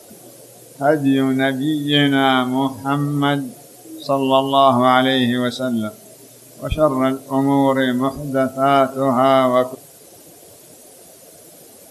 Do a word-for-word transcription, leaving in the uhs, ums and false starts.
هدي نبينا محمد صلى الله عليه وسلم، وشر الأمور محدثاتها وكل